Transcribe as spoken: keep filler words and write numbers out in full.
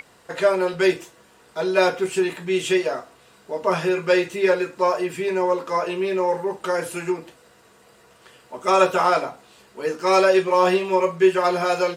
كان البيت ألا تشرك بي شيئا وطهر بيتي للطائفين والقائمين والركع السجود. وقال تعالى: وإذ قال إبراهيم رب اجعل هذا